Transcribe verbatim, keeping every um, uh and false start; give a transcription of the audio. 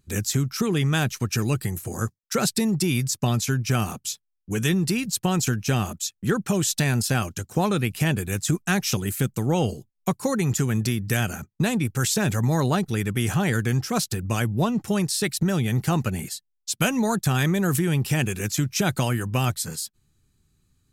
candidates who truly match what you're looking for, trust Indeed Sponsored Jobs. With Indeed Sponsored Jobs, your post stands out to quality candidates who actually fit the role. According to Indeed data, ninety percent are more likely to be hired and trusted by one point six million companies. Spend more time interviewing candidates who check all your boxes.